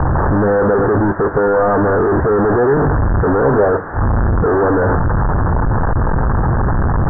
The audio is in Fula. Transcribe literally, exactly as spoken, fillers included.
neeɓal kadi soko wama en temedere e nogas wona